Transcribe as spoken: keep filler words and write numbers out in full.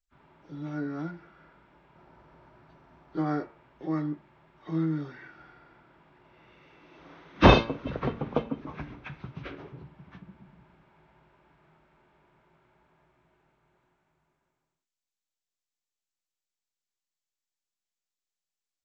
nine, nine, one, one million.